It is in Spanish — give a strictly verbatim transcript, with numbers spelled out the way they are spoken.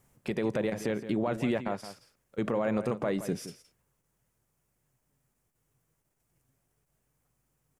¿Qué te gustaría hacer igual si viajas y probar en otros países?